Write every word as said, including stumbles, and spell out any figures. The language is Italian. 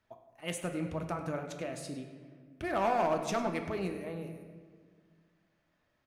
è stato importante Orange Cassidy, però diciamo che poi